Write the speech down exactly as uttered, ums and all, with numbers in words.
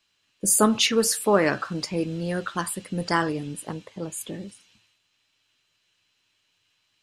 The sumptuous foyer contained neoclassic medallions and pilasters.